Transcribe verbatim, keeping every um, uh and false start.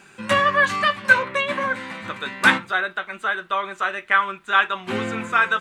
Never stuff no beaver. Stuff the rat inside, the duck inside, the dog inside, the cow inside, the moose inside, the